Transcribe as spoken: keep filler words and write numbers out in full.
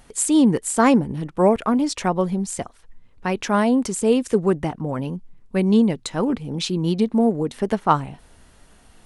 It seemed that Simon had brought on his trouble himself by trying to save the wood that morning when Nina told him she needed more wood for the fire.